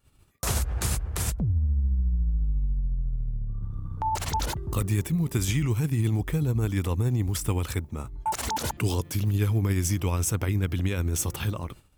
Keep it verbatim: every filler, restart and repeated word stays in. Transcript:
قد يتم تسجيل هذه المكالمة لضمان مستوى الخدمة. تغطي المياه ما يزيد عن سبعين بالمئة من سطح الأرض.